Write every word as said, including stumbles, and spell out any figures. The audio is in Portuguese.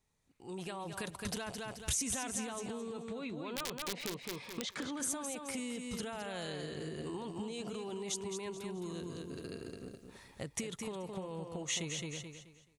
Miguel Albuquerque poderá precisar de algum apoio ou não, enfim. Mas que relação é que poderá Montenegro, neste momento, a ter com, com, com o Chega?